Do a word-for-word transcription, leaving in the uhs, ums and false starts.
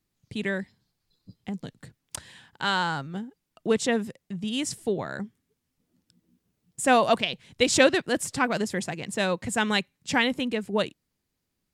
Peter, and Luke. Um, which of these four? So, okay, they show that. Let's talk about this for a second. So, because I'm like trying to think of what